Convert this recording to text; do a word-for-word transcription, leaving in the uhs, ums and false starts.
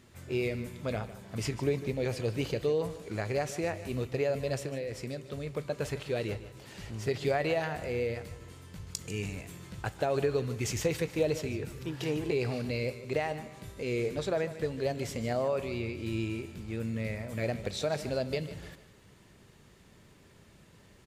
Eh, bueno, a mi círculo íntimo ya se los dije a todos, las gracias, y me gustaría también hacer un agradecimiento muy importante a Sergio Arias. Mm. Sergio Arias eh, eh, ha estado creo como en dieciséis festivales seguidos. Increíble. Es un eh, gran, eh, no solamente un gran diseñador y, y, y un, eh, una gran persona, sino también